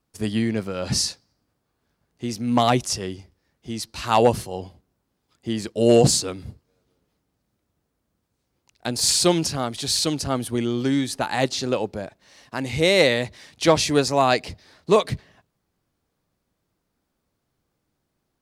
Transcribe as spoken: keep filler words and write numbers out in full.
the universe. He's mighty. He's powerful. He's awesome. And sometimes, just sometimes, we lose that edge a little bit. And here, Joshua's like, look,